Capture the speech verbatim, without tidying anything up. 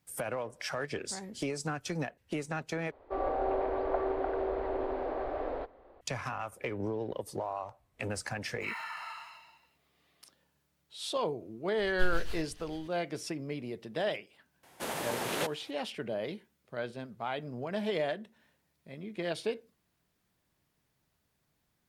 federal charges. Right. He is not doing that. He is not doing it to have a rule of law in this country. So where is the legacy media today? And of course, yesterday, President Biden went ahead, and you guessed it,